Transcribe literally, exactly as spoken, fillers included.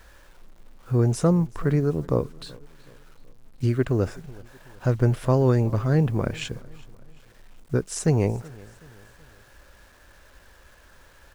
who in some pretty little boat, eager to listen, have been following behind my ship, that's singing